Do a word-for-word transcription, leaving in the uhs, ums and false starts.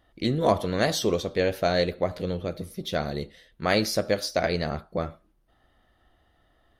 Il nuoto non è solo sapere fare le quattro nuotate ufficiali, ma il saper stare in acqua.